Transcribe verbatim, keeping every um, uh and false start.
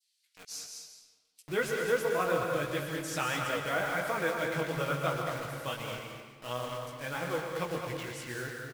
There's there's a lot of uh, different signs out there. I, I found a, a couple that I thought were kind of funny, um, and I have a couple pictures here.